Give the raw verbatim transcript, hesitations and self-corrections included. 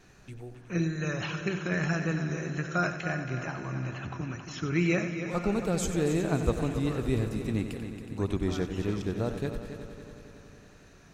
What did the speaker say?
الحقيقة هذا اللقاء كان بدعوة من الحكومة السورية. حكومة سوريا أن تفندي أبيها دي تنيك قدو بيجاك دريج لداركت